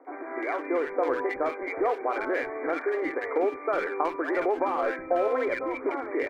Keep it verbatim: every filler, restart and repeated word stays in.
The outdoor summer kickoff you don't want to miss. Country music, cold starter, unforgettable vibes, only at Beacon Six.